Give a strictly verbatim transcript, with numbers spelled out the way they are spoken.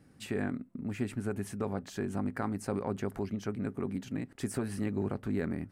Musieliśmy zadecydować, czy zamykamy cały oddział położniczo-ginekologiczny, czy coś z niego uratujemy.